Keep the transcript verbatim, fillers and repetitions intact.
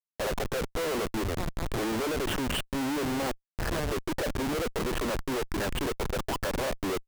para comprar todo lo tiene. El dólar es un bien más. Primero porque es un activo financiero que se ajusta rápido.